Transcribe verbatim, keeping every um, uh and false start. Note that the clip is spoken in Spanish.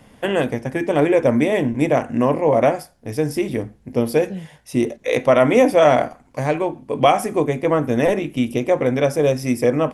en la que está escrito en la Biblia también. Mira, no robarás. Es sencillo. Entonces, Sí. sí, eh, para mí, o sea, es algo básico que hay que mantener y que, que hay que aprender a hacer, es decir, ser una